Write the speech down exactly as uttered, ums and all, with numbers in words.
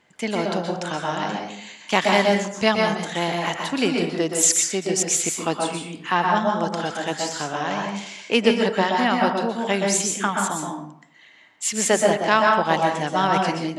quitter le travail, car elle vous permettrait à tous les deux de discuter de ce qui s'est produit avant votre retrait du travail et de préparer un retour réussi ensemble. Si vous êtes d'accord pour aller de l'avant avec une